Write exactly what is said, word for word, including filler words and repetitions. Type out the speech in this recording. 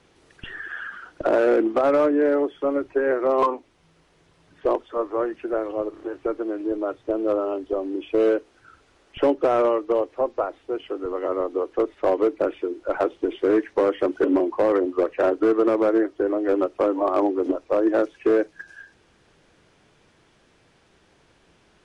برای استان تهران ساختارهایی که در قالب نهضت ملی مسکن دارن انجام میشه، چون قراردادها بسته شده و قراردادها ثابت هستش، یک بارش هم پیمانکار امضا کرده، بنابراین فعلا قیمت‌های ما همون قیمت‌هایی هست که